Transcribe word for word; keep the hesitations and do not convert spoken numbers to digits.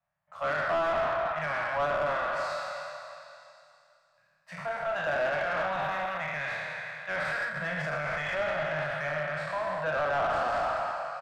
clarify, you know, what was, to clarify the dynamic of the whole thing, because there are certain things that we think of in the family of this call that are not